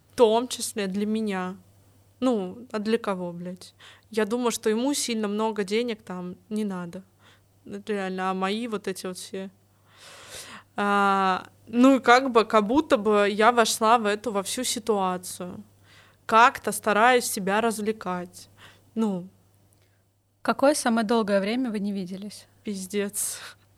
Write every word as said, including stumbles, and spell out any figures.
В том числе для меня. Ну, а для кого, блядь? Я думаю, что ему сильно много денег там не надо. Это реально, а мои вот эти вот все... А, ну, и как бы, как будто бы я вошла в эту, во всю ситуацию. Как-то стараюсь себя развлекать. Ну... Какое самое долгое время вы не виделись? Пиздец.